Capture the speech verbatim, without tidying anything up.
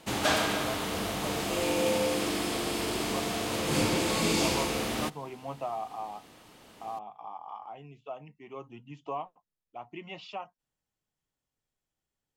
Quand on remonte à, à, à, à, une, histoire, à une période de l'histoire, la première charte